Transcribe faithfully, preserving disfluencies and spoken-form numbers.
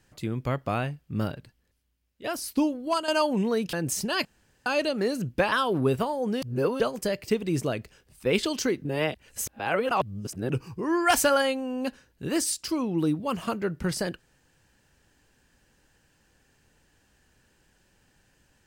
to in part by Mud. Yes, the one and only and snack item is Bow with all new no adult activities like facial treatment, sparring, and wrestling. This truly one hundred percent